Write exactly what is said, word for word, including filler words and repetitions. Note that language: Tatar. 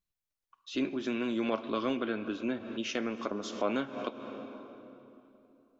Син үзеңнең юмартлыгың белән безне, ничә мең кырмысканы, кот